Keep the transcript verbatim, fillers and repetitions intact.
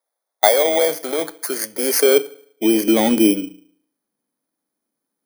I always look to the desert with longing.